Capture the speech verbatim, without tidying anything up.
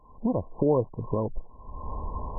What a forest of ropes.